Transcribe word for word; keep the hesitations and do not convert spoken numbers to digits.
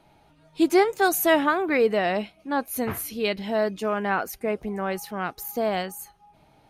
He didn't feel so hungry, though, not since he had heard drawn-out scraping noise from upstairs.